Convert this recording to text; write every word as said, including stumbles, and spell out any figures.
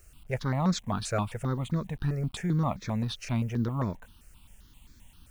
Yet I asked myself if I was not depending too much on this change in the rock.